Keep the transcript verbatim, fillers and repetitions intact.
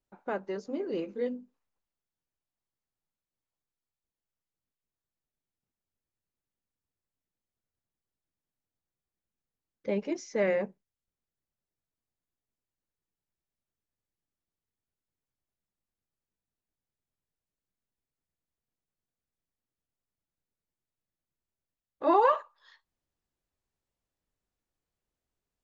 Para Deus me livre. Tem que ser. Oh,